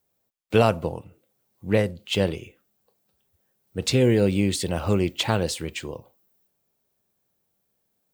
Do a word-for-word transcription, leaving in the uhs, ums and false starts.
Bloodborne, red jelly. Material used in a holy chalice ritual.